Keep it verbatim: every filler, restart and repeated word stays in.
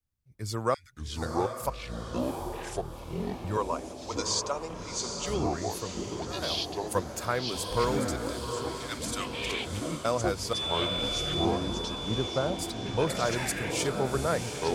is around your life with a stunning piece of jewelry from from timeless pearls to gemstones. L has some. Need it fast? Most items can ship overnight.